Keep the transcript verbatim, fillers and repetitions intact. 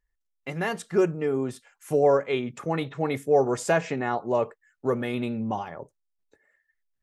And that's good news for a twenty twenty-four recession outlook remaining mild.